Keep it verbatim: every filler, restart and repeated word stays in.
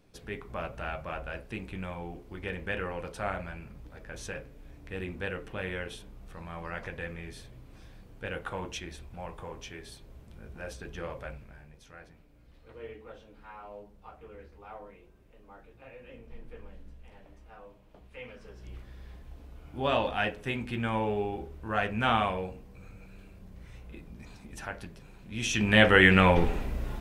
Speak, but uh, but I think, you know, we're getting better all the time, and like I said, getting better players from our academies, better coaches, more coaches. That's the job, and, and it's rising. A related question: how popular is Lauri in market in, in Finland, and how famous is he? Well, I think, you know, right now it, it's hard to. You should never, you know,